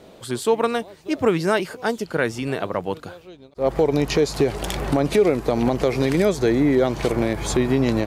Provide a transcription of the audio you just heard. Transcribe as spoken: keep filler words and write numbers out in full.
Собраны и проведена их антикоррозийная обработка. Опорные части монтируем, там монтажные гнезда и анкерные соединения.